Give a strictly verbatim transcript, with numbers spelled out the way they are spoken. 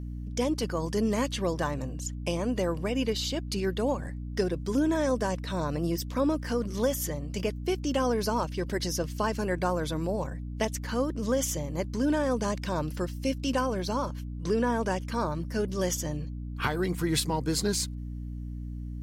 Dentigold and natural diamonds. And they're ready to ship to your door. Go to Blue Nile dot com and use promo code LISTEN to get fifty dollars off your purchase of five hundred dollars or more. That's code LISTEN at Blue Nile dot com for fifty dollars off. Blue Nile dot com, code LISTEN. Hiring for your small business?